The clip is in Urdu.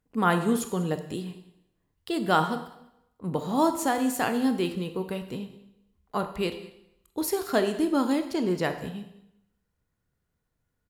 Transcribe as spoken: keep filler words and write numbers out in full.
مایوس کن لگتی ہے کہ گاہک بہت ساری ساڑیاں دیکھنے کو کہتے ہیں اور پھر اسے خریدے بغیر چلے جاتے ہیں۔